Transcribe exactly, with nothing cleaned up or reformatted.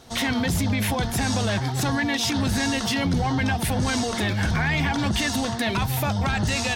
Kim Missy before Timberland. Serena, she was in the gym warming up for Wimbledon. I ain't have no kids with them. I fuck Rod Digger.